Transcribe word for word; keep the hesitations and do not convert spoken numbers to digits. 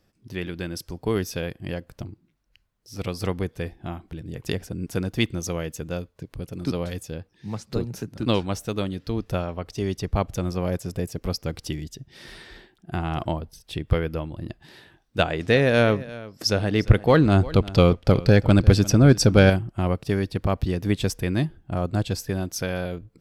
дві людини спілкуються, як там зробити, а, блін, як це, як це, це не твіт називається, да? Типу, це називається... В Mastodon це тут. Ну, в Mastodon тут, а в ActivityPub це називається, здається, просто Activity. А, от, чи повідомлення. Да, ідея взагалі, взагалі прикольна, тобто, тобто то, то, як вони позиціонують себе, в ActivityPub є дві частини. Одна частина – це